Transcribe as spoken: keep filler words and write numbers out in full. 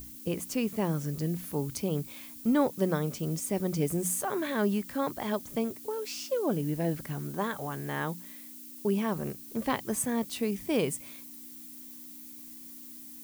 It's two thousand fourteen, not the nineteen seventies, and somehow you can't but help think, well, surely we've overcome that one now. We haven't. In fact, the sad truth is,